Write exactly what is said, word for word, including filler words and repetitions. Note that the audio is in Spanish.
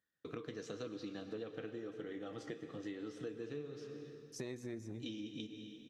Yo creo que ya estás alucinando, ya perdido, pero digamos que te consigues esos tres deseos Sí, sí, sí. y,